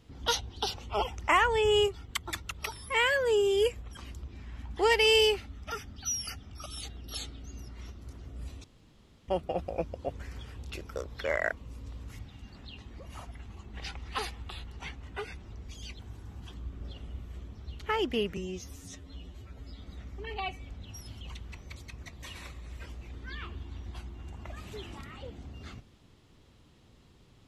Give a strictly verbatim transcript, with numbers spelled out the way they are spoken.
Allie. Allie. Woody. Oh, you good girl. Hi, babies. Come on, guys.